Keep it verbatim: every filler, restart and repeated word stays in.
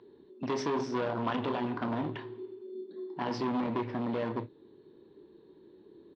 This is a multi-line comment, as you may be familiar with